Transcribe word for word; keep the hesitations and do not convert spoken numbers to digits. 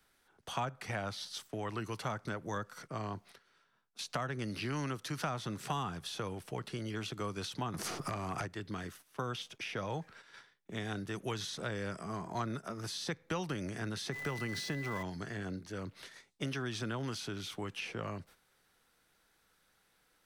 podcasts for Legal Talk Network uh, starting in June of two thousand five. So fourteen years ago this month, uh, I did my first show. And it was uh, uh, on the sick building and the sick building syndrome and uh, injuries and illnesses, which uh,